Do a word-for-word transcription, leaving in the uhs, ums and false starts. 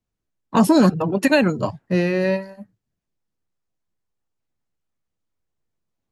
あ、そうなんだ。持って帰るんだ。へえ。